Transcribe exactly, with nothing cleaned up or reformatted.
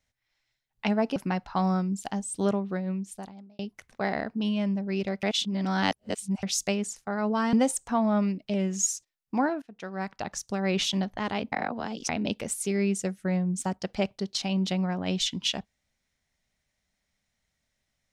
I recognise my poems as little rooms that I make where me and the reader can let this in their space for a while. And this poem is more of a direct exploration of that idea. I make a series of rooms that depict a changing relationship